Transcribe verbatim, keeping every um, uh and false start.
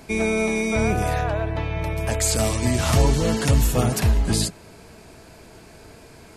Ik zal u houden kan vat.